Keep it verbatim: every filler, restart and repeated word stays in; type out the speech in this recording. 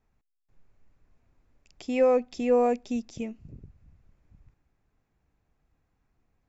кио кио кики